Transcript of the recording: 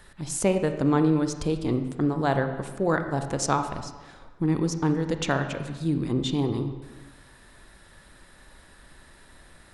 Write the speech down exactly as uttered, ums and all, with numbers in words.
I say that the money was taken from the letter before it left this office, when it was under the charge of you and Channing.